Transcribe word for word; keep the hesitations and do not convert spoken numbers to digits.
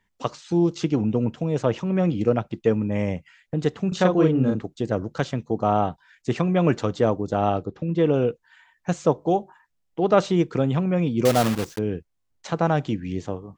박수치기 운동을 통해서 혁명이 일어났기 때문에 현재 통치하고 있는 독재자 루카셴코가 이제 혁명을 저지하고자 그 통제를 했었고, 또다시 그런 혁명이 일어나는 것을 차단하기 위해서